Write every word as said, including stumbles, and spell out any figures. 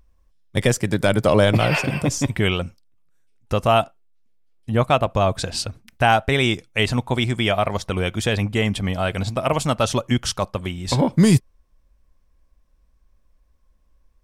Me keskitytään nyt olennaiseen tässä. Kyllä. Tota, joka tapauksessa. Tämä peli ei saanut kovin hyviä arvosteluja kyseisen Game Jamin aikana. Sen arvosana taisi olla yksi kautta viisi. Oho, mit?